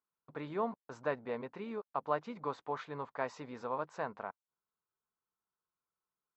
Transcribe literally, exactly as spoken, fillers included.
Прием, сдать биометрию, оплатить госпошлину в кассе визового центра.